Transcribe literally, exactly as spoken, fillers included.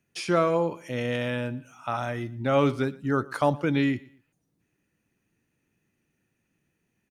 show, and I know that your company